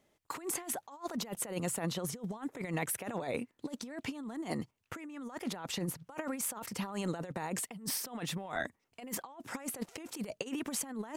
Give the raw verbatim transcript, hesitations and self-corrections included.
Quince has all the jet-setting essentials you'll want for your next getaway, like European linen, premium luggage options, buttery soft Italian leather bags, and so much more. And is all priced at fifty to eighty percent less